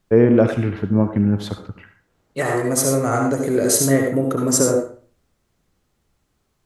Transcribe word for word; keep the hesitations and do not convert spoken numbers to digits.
ايه الاكل اللي في دماغك اللي نفسك تاكله؟ يعني مثلا عندك الأسماك، ممكن مثلا